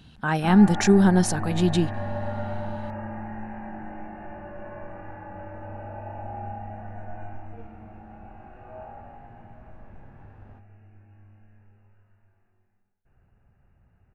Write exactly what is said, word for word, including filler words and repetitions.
I am the true Hanasakwe Jiji.